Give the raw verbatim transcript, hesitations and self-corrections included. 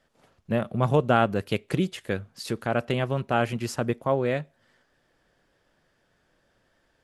né? Uma rodada que é crítica, se o cara tem a vantagem de saber qual é